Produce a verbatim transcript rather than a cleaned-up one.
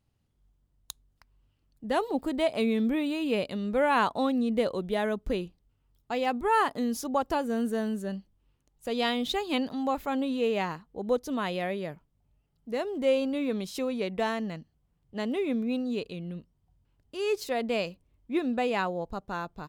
Da muku dɛ anwummere yi yɛ mberɛ a onnyi dɛ obiara pue. Ɔyɛ bere a nsu bɔtɔ dzendzendzen. Sɛ yɛanhwɛ hɛn mbofra no yie a, wobotum ayareyare. Dɛm da yi ne wimuhyew yɛ duanan, na ne wimunwen yɛ enum. Eyi kyerɛ dɛ wim bɛyɛ awɔw papaapa.